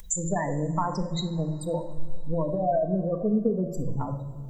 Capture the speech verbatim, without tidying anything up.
是在研发中心工作，我的那个工作的组啊